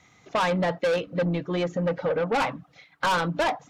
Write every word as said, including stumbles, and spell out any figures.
find that they the nucleus and the coda rhyme. Um, but